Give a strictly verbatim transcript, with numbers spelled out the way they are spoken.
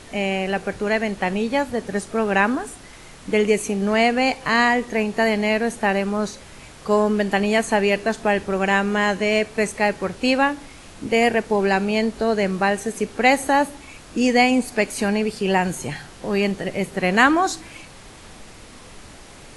eh, la apertura de ventanillas de tres programas. Del diecinueve al treinta de enero estaremos con ventanillas abiertas para el programa de pesca deportiva, de repoblamiento de embalses y presas y de inspección y vigilancia. Hoy entre, estrenamos